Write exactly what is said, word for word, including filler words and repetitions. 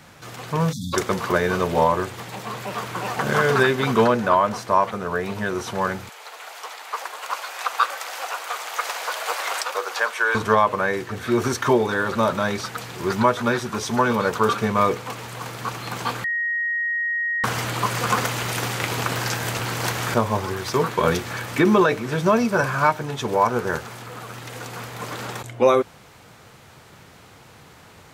Let's get them playing in the water. There, they've been going non-stop in the rain here this morning. But the temperature is dropping. I can feel this cold air. It's not nice. It was much nicer this morning when I first came out. Oh, they're so funny. Give them a, like, there's not even a half an inch of water there. Well, I was